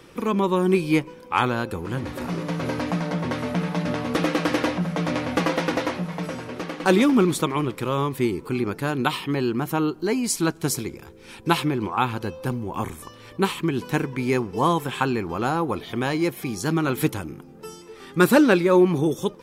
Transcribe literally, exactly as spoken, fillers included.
رمضانية على قول المثل. اليوم المستمعون الكرام في كل مكان نحمل مثل ليس للتسلية، نحمل معاهدة دم وأرض، نحمل تربية واضحة للولاء والحماية في زمن الفتن. مثلنا اليوم هو خطة